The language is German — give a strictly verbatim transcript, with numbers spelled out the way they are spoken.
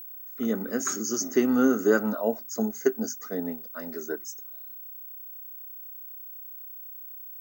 E M S-Systeme werden auch zum Fitnesstraining eingesetzt.